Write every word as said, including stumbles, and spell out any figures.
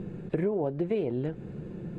rådvill